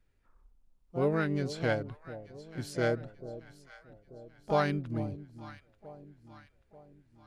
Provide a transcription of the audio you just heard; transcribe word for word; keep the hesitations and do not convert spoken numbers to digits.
Lowering his head, he said, "Bind me."